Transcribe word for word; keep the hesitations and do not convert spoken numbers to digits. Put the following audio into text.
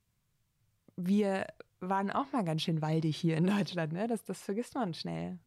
wir waren auch mal ganz schön waldig hier in Deutschland, ne? Das, das vergisst man schnell.